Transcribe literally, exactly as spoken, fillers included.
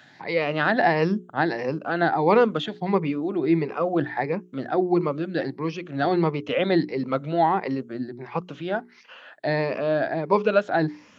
يعني على الأقل على الأقل أنا أولًا باشوف هُم بيقولوا إيه من أول حاجة، من أول ما بنبدأ الproject من أول ما بيتعمل المجموعة اللي ب اللي بنحط فيها، آآ آآ آآ بافضل أسأل